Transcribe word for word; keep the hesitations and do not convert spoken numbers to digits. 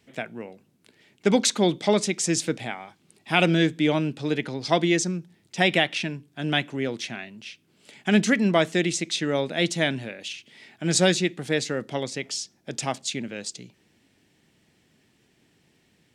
that rule. The book's called Politics is for Power: How to Move Beyond Political Hobbyism, Take Action and Make Real Change. And it's written by thirty-six-year-old Eitan Hersh, an Associate Professor of Politics at Tufts University.